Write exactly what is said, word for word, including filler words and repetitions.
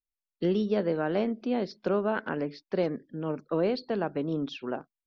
L'illa de Valentia es troba a l'extrem nord-oest de la península.